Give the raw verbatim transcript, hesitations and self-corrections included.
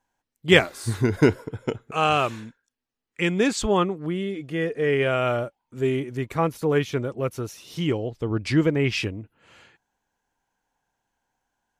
Yes. um, in this one, we get a uh, the the constellation that lets us heal, the rejuvenation.